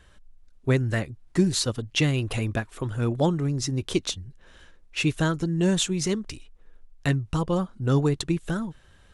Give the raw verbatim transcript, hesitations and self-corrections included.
When that goose of a Jane came back from her wanderings in the kitchen, she found the nurseries empty, and Baba nowhere to be found.